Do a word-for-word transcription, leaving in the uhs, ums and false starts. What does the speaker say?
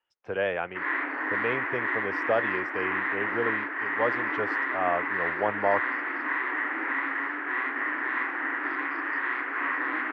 today. I mean, the main thing from this study is they they really it wasn't just uh, you know one market